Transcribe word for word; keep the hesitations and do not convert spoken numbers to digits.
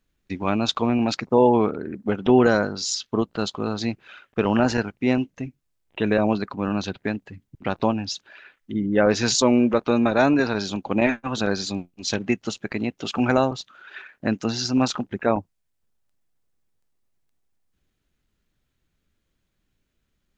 iguanas comen más que todo eh, verduras, frutas, cosas así, pero una serpiente, ¿qué le damos de comer a una serpiente? Ratones. Y a veces son ratones más grandes, a veces son conejos, a veces son cerditos pequeñitos congelados. Entonces es más complicado.